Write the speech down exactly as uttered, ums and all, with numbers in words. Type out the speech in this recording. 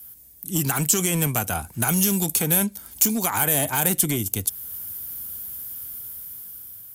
이 남쪽에 있는 바다, 남중국해는 중국 아래 아래쪽에 있겠죠.